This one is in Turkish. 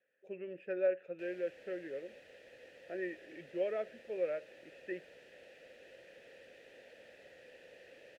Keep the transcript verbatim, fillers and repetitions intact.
okuduğum şeyler kadarıyla söylüyorum. Hani coğrafik olarak işte